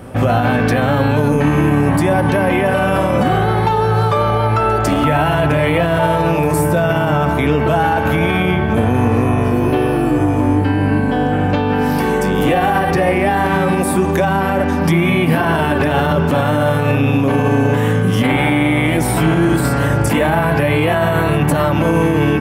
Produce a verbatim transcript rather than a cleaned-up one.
Padamu tiada yang tiada yang mustahil bagimu, tiada yang sukar di hadapanmu, Yesus, tiada yang tak mungkin.